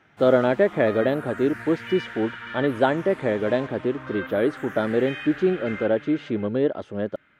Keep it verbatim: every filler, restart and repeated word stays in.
तरणाट्या खेळगड्यांखातीर पस्तीस फूट आनी जाणट्या खेळगड्यांखातीर त्रेचाळीस फुटांमेरेन पिचिंग अंतराची शीममेर आसूं येता.